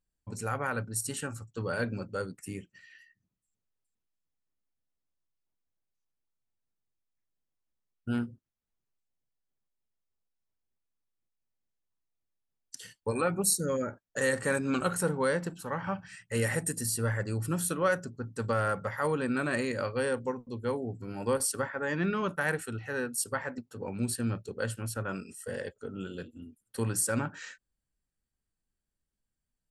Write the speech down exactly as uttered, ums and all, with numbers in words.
بتلعبها على بلاي ستيشن فبتبقى اجمد بقى بكتير. مم. والله بص، هو هي كانت من اكتر هواياتي بصراحه، هي حته السباحه دي. وفي نفس الوقت كنت ب- بحاول ان انا ايه اغير برضو جو بموضوع السباحه ده، يعني انه انت عارف الح- السباحه دي بتبقى موسم، ما بتبقاش مثلا في كل طول السنه.